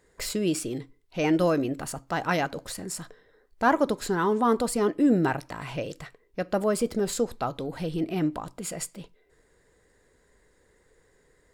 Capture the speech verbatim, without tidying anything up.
hyväksyisin heidän toimintansa tai ajatuksensa. Tarkoituksena on vaan tosiaan ymmärtää heitä, jotta voi sitten myös suhtautua heihin empaattisesti.